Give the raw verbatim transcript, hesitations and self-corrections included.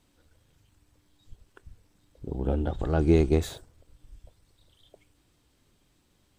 Mudah-mudahan dapat lagi ya guys.